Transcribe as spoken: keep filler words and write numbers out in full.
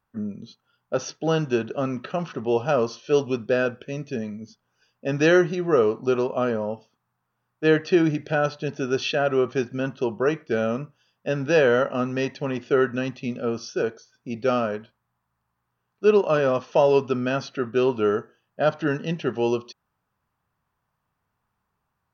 A splendid, uncomfortable house filled with bad paintings. And there he wrote "Little Eyolf." There, too, he passed into the shadow of his mental breakdown, and there, on May twenty-third, nineteen oh six, he died. "Little Eyolf" followed "The Master Builder" after an interval of